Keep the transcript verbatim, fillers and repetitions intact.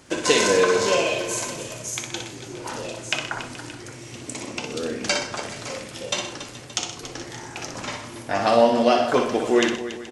Potatoes. Yes, yes, yes. Great. Now, how long will that cook before you?